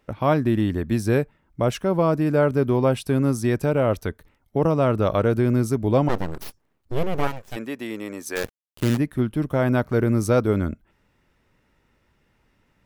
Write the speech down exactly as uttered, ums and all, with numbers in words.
Hal diliyle bize, başka vadilerde dolaştığınız yeter artık, oralarda aradığınızı bulamadınız. Yeniden kendi dininize, kendi kültür kaynaklarınıza dönün.